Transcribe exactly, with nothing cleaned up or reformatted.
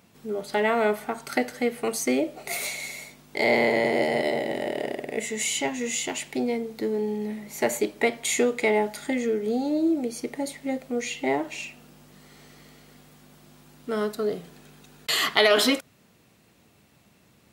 Bon, ça a l'air d'un fard très très foncé. Euh, je cherche, je cherche Peanut Dawn. Ça c'est Pet Show qui a l'air très joli, mais c'est pas celui-là qu'on cherche. Non, attendez. Alors j'ai